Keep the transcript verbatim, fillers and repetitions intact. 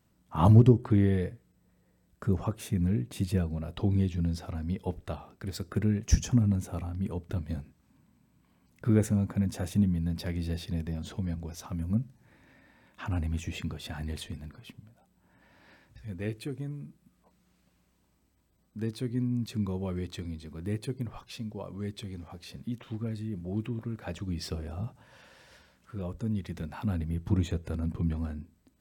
아무도 그의 그 확신을 지지하거나 동의해 주는 사람이 없다. 그래서 그를 추천하는 사람이 없다면 그가 생각하는 자신이 믿는 자기 자신에 대한 소명과 사명은 하나님이 주신 것이 아닐 수 있는 것입니다. 내적인 내적인 증거와 외적인 증거, 내적인 확신과 외적인 확신, 이 두 가지 모두를 가지고 있어야 그가 어떤 일이든 하나님이 부르셨다는 분명한